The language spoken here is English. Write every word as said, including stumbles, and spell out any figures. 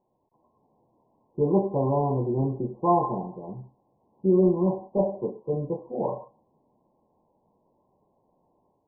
She looked around at the empty cloth again, feeling less desperate than before.